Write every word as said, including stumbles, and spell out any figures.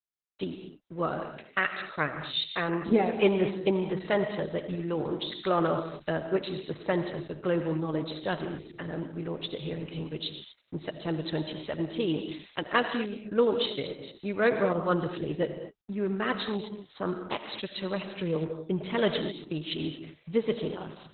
deep work at Crash, and yes. in the in the centre that you launched, GLONOS, uh, which is the Centre for Global Knowledge Studies, um, we launched it here in Cambridge in September twenty seventeen. And as you launched it, you wrote rather wonderfully that you imagined some extraterrestrial intelligent species visiting us